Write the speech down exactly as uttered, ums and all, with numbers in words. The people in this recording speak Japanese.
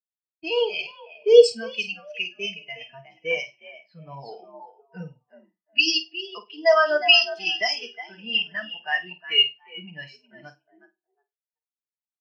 で、で、シュノーケリングつけてみたいな感じで、その、うん。ビー沖縄のビーチ、ダイレクトに何歩か歩いて、海の